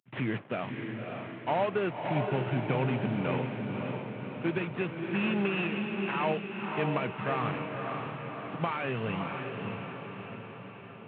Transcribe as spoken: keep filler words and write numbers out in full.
to yourself. All those people who don't even know me, who they just see me out in my prime, smiling,